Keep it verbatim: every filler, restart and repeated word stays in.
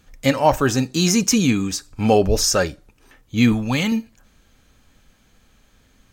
and offers an easy-to-use mobile site. You win.